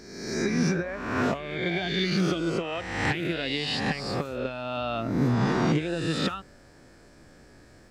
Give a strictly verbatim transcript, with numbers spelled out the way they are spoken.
Uh, congratulations on this award. Thank you, Rajesh. Thanks for uh, giving us this chance.